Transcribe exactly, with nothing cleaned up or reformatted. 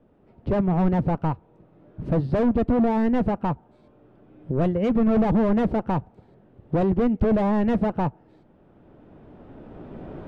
جمع نفقة، فالزوجة لها نفقة، والابن له نفقة، والبنت لها نفقة،